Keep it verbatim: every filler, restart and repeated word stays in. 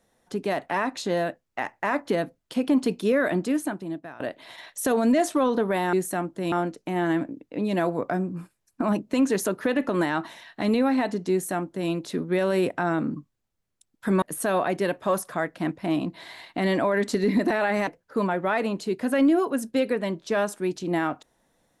to get action, active, kick into gear and do something about it. So when this rolled around, do something, and I'm, you know, I'm like, things are so critical now. I knew I had to do something to really um, promote. So I did a postcard campaign. And in order to do that, I had who am I writing to? Because I knew it was bigger than just reaching out